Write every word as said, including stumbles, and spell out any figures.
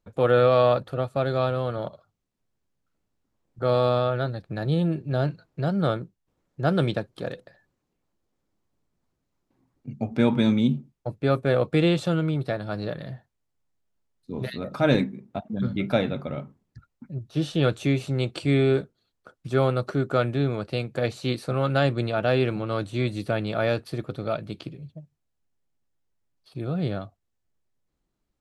これはトラファルガーローのが、なんだっけ、何、なん、何の、何の実だっけ、あれ。オペオペの実。オペオペ、オペレーションの実みたいな感じだね。で、そうそう。彼、あ、うん、外科医だから。自身を中心に球状の空間、ルームを展開し、その内部にあらゆるものを自由自在に操ることができるみたいな。すごいやん。